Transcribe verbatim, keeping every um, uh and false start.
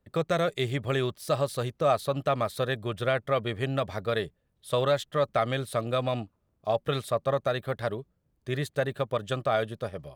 ଏକତାର ଏହିଭଳି ଉତ୍ସାହ ସହିତ ଆସନ୍ତା ମାସରେ ଗୁଜରାଟର ବିଭିନ୍ନ ଭାଗରେ ସୌରାଷ୍ଟ୍ର ତାମିଲ ସଙ୍ଗମମ୍ ଅପ୍ରେଲ ସତର ତାରିଖ ଠାରୁ ତିରିଶ ତାରିଖ ପର୍ଯ୍ୟନ୍ତ ଆୟୋଜିତ ହେବ ।